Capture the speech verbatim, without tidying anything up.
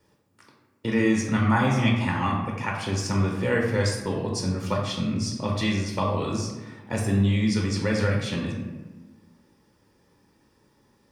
It is an amazing account that captures some of the very first thoughts and reflections of Jesus' followers as the news of his resurrection